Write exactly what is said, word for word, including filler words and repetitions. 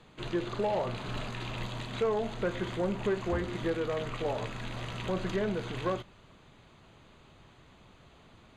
gets clogged. So that's just one quick way to get it unclogged. Once again, this is Russ.